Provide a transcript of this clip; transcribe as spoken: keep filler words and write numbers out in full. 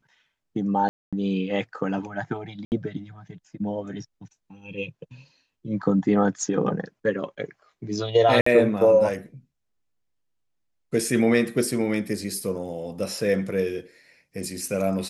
immagini, ecco, lavoratori liberi di potersi muovere, spostare in continuazione, però ecco, bisognerà anche Eh, un ma po'... dai, questi momenti, questi momenti esistono da sempre, esisteranno